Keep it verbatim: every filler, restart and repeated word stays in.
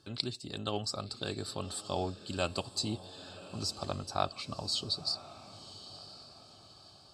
Selbstverständlich die Änderungsanträge von Frau Ghilardotti und des Parlamentarischen Ausschusses.